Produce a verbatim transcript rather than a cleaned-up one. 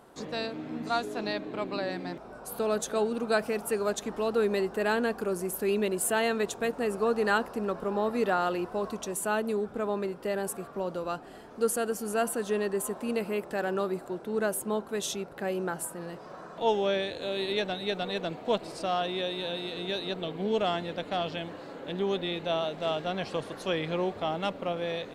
Zdravstvene probleme. Stolačka udruga Hercegovački plodovi Mediterana kroz istoimeni sajam već petnaest godina aktivno promovira, ali i potiče sadnju upravo mediteranskih plodova. Do sada su zasađene desetine hektara novih kultura, smokve, šipka i masline. Ovo je jedan, jedan, jedan poticaj, jedno guranje, da kažem, ljudi da, da, da nešto od svojih ruka naprave.